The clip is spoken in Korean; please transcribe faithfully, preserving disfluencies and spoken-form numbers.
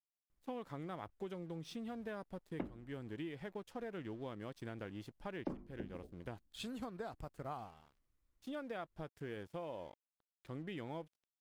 서울 강남 압구정동 신현대 아파트의 경비원들이 해고 철회를 요구하며 지난달 이십팔일 집회를 열었습니다. 신현대 아파트라. 신현대 아파트에서 경비 영업